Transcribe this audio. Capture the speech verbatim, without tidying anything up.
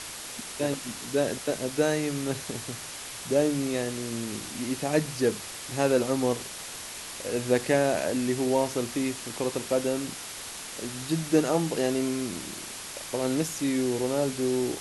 دايم دا دا دايم دايم يعني يتعجب هذا العمر، الذكاء اللي هو واصل فيه في كرة القدم جدا. أنظر يعني طبعا ميسي ورونالدو